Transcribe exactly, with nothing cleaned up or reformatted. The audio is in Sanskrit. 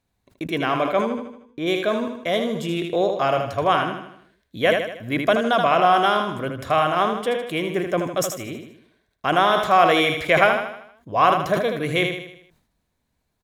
इति नामकम् एकम् एन् जी ओ आरब्धवान् यत् विपन्नबालानां वृद्धानां च केन्द्रितम् अस्ति, अनाथालयेभ्यः वार्धकगृहे